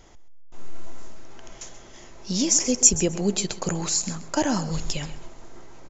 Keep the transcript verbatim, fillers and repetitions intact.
если тебе будет грустно караоке